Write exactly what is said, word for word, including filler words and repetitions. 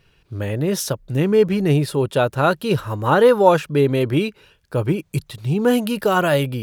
मैंने सपने में भी नहीं सोचा था कि हमारे वॉश बे में भी कभी इतनी महंगी कार आएगी।